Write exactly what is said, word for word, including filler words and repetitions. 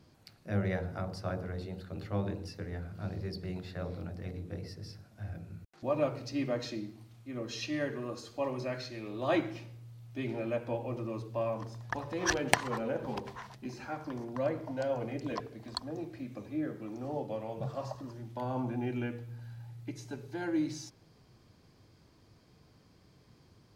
area outside the regime's control in Syria, and it is being shelled on a daily basis. Um, what Al-Khatib actually, you know, shared with us what it was actually like being in Aleppo under those bombs. What they went through in Aleppo is happening right now in Idlib, because many people here will know about all the hospitals being bombed in Idlib. It's the very